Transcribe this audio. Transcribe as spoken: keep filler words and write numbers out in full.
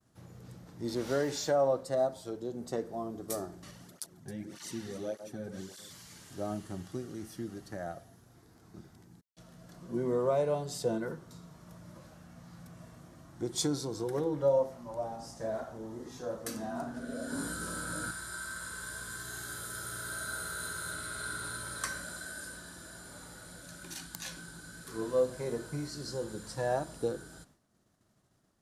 These are very shallow taps, so it didn't take long to burn. Now you can see the electrode has gone completely through the tap. We were right on center. The chisel's a little dull from the last tap. We'll resharpen that. We'll locate the pieces of the tap that